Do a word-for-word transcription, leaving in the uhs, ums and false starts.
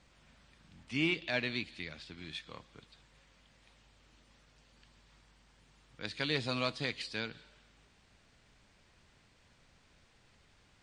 Det är det viktigaste budskapet. Jag ska läsa några texter